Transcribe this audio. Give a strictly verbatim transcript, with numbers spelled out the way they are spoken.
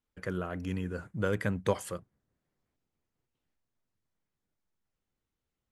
كان اللي على الجنيه ده ده كان تحفة.